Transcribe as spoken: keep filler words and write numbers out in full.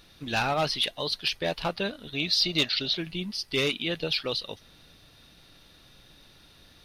Lara sich ausgesperrt hatte, rief sie den Schlüsseldienst, der ihr das Schloss aufmachte.